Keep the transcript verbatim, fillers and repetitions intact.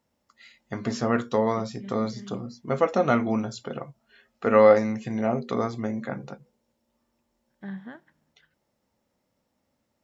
empecé a ver todas y todas y todas. Me faltan algunas, pero, pero en general todas me encantan. Ajá.